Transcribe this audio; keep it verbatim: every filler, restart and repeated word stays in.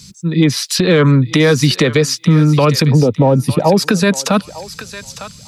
ist, ähm, der sich der Westen neunzehnhundertneunzig ausgesetzt hat.